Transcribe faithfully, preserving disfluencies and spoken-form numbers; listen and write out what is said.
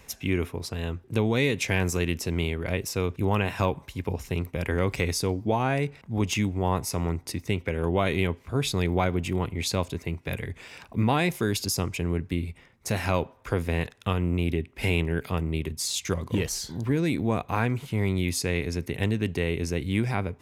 It's beautiful, Sam. The way it translated to me, right? So you want to help people think better. Okay, so why would you want someone to think better? Or why, you know, personally, why would you want yourself to think better? My first assumption would be to help prevent unneeded pain or unneeded struggle. Yes. Really, what I'm hearing you say is at the end of the day is that you have a